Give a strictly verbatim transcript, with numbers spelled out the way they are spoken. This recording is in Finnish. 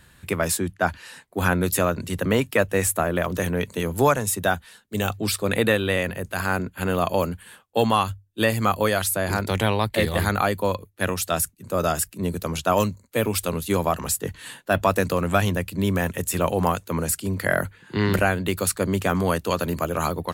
keväisyyttä, kun hän nyt siellä niitä meikkiä testailee, on tehnyt jo vuoden sitä. Minä uskon edelleen, että hän, hänellä on oma lehmä ojassa ja hän, että hän aikoo perustaa, tuota, niin kuin tämmöistä, on perustanut jo varmasti, tai patentoinut vähintäänkin nimen, että sillä on oma tämmöinen skincare-brändi, mm. koska mikään muu ei tuota niin paljon rahaa koko